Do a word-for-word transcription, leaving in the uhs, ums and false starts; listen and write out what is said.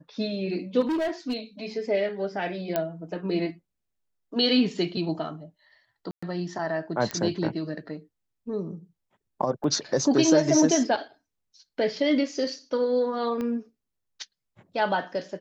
खीर जो भी है स्वीट डिशेस है वो सारी अ, मतलब मेरे मेरे हिस्से की वो काम है। तो मैं वही सारा कुछ अच्छा, देख अच्छा। लेती हूँ घर पे। हुँ। और कुछ कुकिंग स्पेशल वैसे मुझे डिशेस? ज़ा स्पेशल डिशेस तो अम, क्या बात कर सक